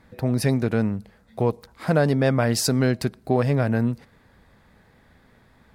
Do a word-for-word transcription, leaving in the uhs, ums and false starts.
동생들은 곧 하나님의 말씀을 듣고 행하는